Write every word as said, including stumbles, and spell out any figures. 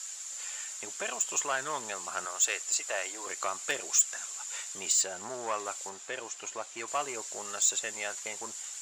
Niin perustuslain ongelmahan on se, että sitä ei juurikaan perustella missään muualla kuin perustuslaki jo valiokunnassa sen jälkeen, kun